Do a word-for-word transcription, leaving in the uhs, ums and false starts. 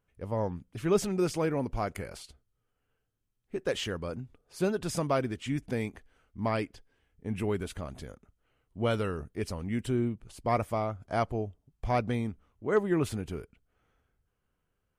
If um if you're listening to this later on the podcast, hit that share button. Send it to somebody that you think might enjoy this content, whether it's on YouTube, Spotify, Apple, Podbean, wherever you're listening to it.